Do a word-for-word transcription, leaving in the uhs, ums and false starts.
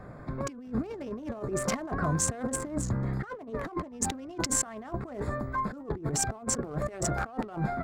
Do we really need all these telecom services? How many companies do we need to sign up with? Who will be responsible if there's a problem?